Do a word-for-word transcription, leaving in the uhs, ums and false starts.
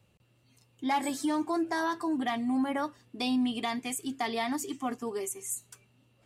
La región contaba con gran número de inmigrantes italianos y portugueses.